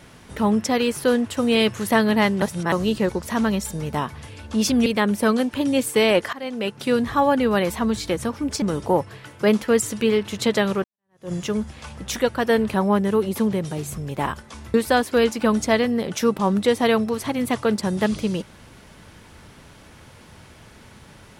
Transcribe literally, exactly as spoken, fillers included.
경찰이 쏜 총에 부상을 한 남성이 결국 사망했습니다. 이십육 세 남성은 펜리스의 카렌 맥키온 하원 의원의 사무실에서 훔친 물고 웬트월스빌 주차장으로 떠나던 중 추격하던 경원으로 이송된 바 있습니다. 뉴사우스웨일즈 경찰은 주 범죄사령부 살인사건 전담팀이